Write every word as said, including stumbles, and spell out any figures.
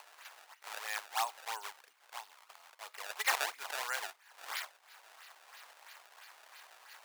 and then out forwardly. Oh my God. Okay, I think I hit this already.